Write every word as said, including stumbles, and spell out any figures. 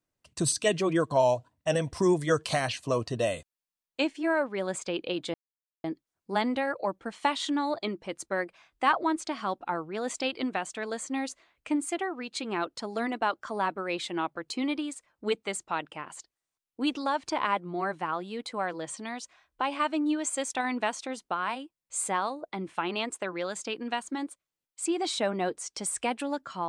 to schedule your call and improve your cash flow today. If you're a real estate agent, lender, or professional in Pittsburgh that wants to help our real estate investor listeners, consider reaching out to learn about collaboration opportunities with this podcast. We'd love to add more value to our listeners by having you assist our investors buy, sell, and finance their real estate investments. See the show notes to schedule a call